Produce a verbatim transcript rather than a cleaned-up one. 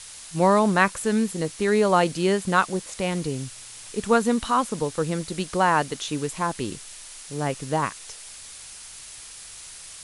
Moral maxims and ethereal ideas notwithstanding, it was impossible for him to be glad that she was happy, like that.